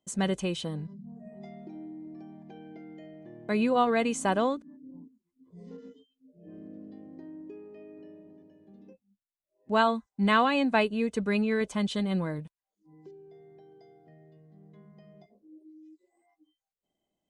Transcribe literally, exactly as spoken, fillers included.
This meditation. Are you already settled? Well, now I invite you to bring your attention inward.